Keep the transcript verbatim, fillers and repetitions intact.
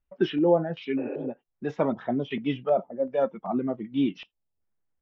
اللي هو نشل وكده، لسه ما دخلناش الجيش بقى، الحاجات دي هتتعلمها في الجيش.